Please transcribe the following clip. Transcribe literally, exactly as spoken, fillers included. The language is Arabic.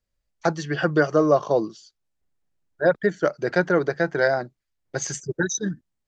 محدش بيحب يحضر لها خالص. هي بتفرق دكاترة ودكاترة يعني. بس السكاشن